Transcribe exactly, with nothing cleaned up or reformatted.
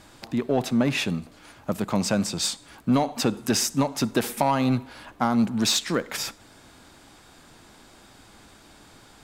the automation of the consensus, not to, dis not to define and restrict